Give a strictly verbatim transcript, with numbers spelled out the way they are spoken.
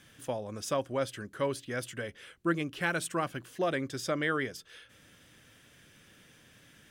fall on the southwestern coast yesterday, bringing catastrophic flooding to some areas.